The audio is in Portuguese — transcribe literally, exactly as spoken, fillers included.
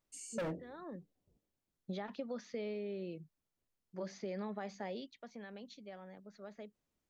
Então, já que você você não vai sair, tipo assim, na mente dela, né? Você vai sair